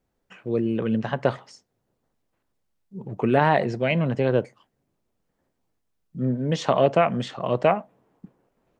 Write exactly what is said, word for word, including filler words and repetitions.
وال... والامتحان تخلص، وكلها اسبوعين والنتيجة تطلع. م- مش هقاطع مش هقاطع